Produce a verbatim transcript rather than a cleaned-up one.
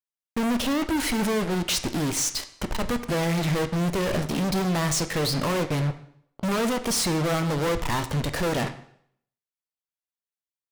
When the caribou fever reached the east, the public there had heard neither of the Indian massacres in Oregon, nor that the Sioux were on the warpath in Dakota.